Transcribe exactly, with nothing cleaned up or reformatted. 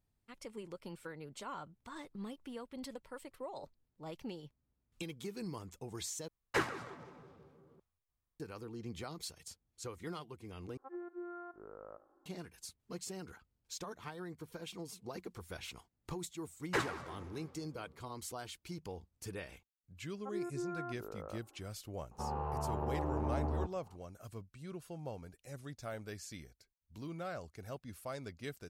Actively looking for a new job, but might be open to the perfect role, like me. In a given month, over seven at other leading job sites. So if you're not looking on LinkedIn, candidates like Sandra. Start hiring professionals like a professional. Post your free job on linkedin.com slash people today. Jewelry isn't a gift you give just once. It's a way to remind your loved one of a beautiful moment every time they see it. Blue Nile can help you find the gift that